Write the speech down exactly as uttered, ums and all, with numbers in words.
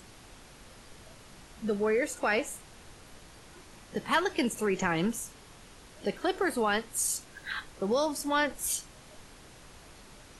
the Warriors twice, the Pelicans three times, the Clippers once, the Wolves once,